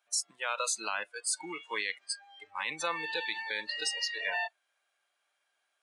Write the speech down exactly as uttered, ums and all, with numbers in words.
letzten Jahr das Live at School Projekt, gemeinsam mit der Big Band des S W R.